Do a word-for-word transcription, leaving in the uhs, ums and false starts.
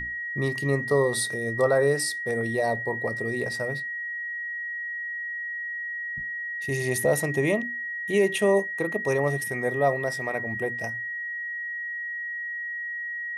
mil quinientos eh, dólares, pero ya por cuatro días, ¿sabes? Sí, sí, sí, está bastante bien. Y de hecho, creo que podríamos extenderlo a una semana completa.